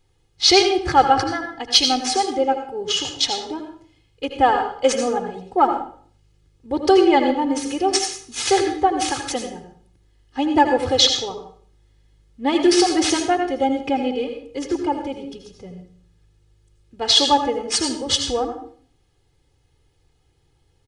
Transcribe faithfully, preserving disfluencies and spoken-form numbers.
Seinitra atximantzuen delako surtxaura eta ez nola nahikoa. Botoilean eman ez geroz, izerditan ezartzen da. Haindago freskoa. Nahi duzon bezen bat edanikan ere ez du kalterik egiten. Baso bat edan zuen bostuan,